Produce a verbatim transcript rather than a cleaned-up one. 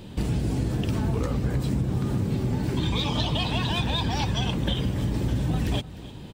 What up, Benji?